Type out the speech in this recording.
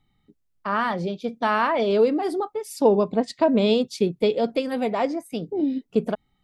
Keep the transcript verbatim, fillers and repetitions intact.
Ah, a gente tá, eu e mais uma pessoa, praticamente. Tem- Eu tenho, na verdade, assim, Hum. que